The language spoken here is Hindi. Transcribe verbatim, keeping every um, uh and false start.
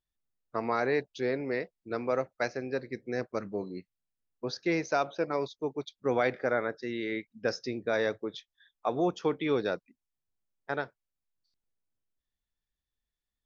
हमारे ट्रेन में नंबर ऑफ पैसेंजर कितने हैं पर बोगी, उसके हिसाब से ना उसको कुछ प्रोवाइड कराना चाहिए, डस्टिंग का या कुछ। अब वो छोटी हो जाती है ना।